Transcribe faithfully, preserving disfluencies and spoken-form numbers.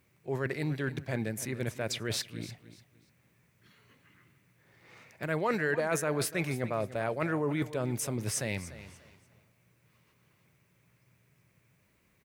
over to interdependence, even if that's risky. And I wondered, as I was thinking about that, I wondered where we've done some of the same.